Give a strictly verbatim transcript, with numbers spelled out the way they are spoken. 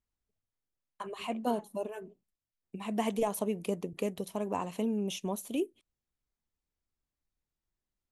اما احب اتفرج، بحب اهدي اعصابي بجد بجد واتفرج بقى على فيلم مش مصري.